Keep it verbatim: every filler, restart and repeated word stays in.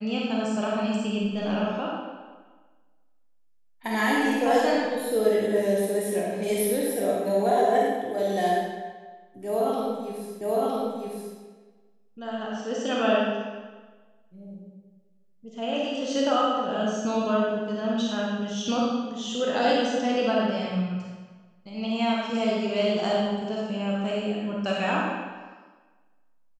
فانا الصراحه نفسي جدا اروحها. انا عندي سؤال فاحنا بخصوص سور- سويسرا. هي سويسرا جواها برد ولا جواها لطيف؟ جواها لطيف. لا لا، سويسرا برد. مم. بتهيالي في الشتاء اه بتبقى سنو برضو كده، مش عارف، مش نوت مش شور قوي، بس بتهيالي برد يعني عامه، لان هي فيها جبال الألب وكده، فهي بتهيالي مرتفعه.